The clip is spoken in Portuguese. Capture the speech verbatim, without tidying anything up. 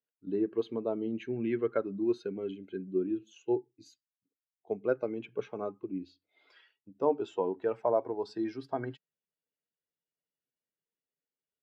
Leio aproximadamente um livro a cada duas semanas de empreendedorismo. Sou completamente apaixonado por isso. Então, pessoal, eu quero falar para vocês justamente